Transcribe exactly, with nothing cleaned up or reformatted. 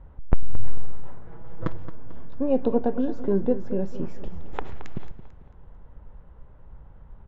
Нет, только таджикский, узбекский, российский.